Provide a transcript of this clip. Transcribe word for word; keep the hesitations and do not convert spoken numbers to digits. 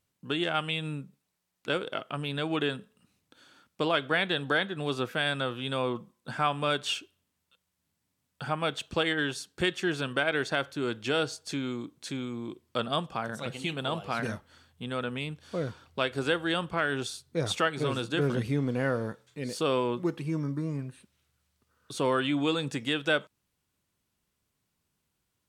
But yeah, I mean, I mean, it wouldn't. But like Brandon, Brandon was a fan of, you know, how much, how much players, pitchers, and batters have to adjust to to an umpire, like a human equalizer. umpire. Yeah. You know what I mean? Oh, yeah. Like, because every umpire's yeah. strike zone there's, is different. There's a human error in it so, with the human beings. So, are you willing to give that